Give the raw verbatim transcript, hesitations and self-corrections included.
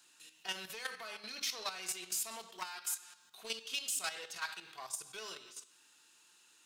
and thereby neutralizing some of black's queen-king side attacking possibilities.